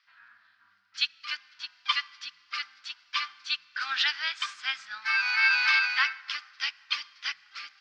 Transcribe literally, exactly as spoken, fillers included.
Tic, tic, tic, tic, tic, tic, quand j'avais seize ans. Tac, tac, tac.